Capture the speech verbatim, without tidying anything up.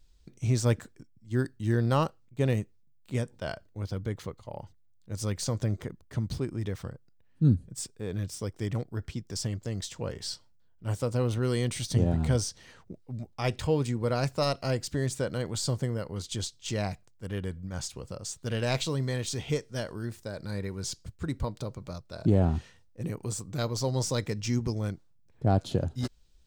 he's like, you're you're not gonna get that with a Bigfoot call. It's like something co- completely different. Hmm. It's and it's like they don't repeat the same things twice. And I thought that was really interesting yeah. because w- I told you what I thought I experienced that night was something that was just jacked, that it had messed with us, that it actually managed to hit that roof that night. It was pretty pumped up about that. Yeah. And it was, that was almost like a jubilant. Gotcha.